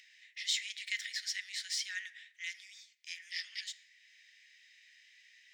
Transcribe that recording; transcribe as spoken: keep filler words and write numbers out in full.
Je suis éducatrice au SAMU social la nuit et le jour je suis...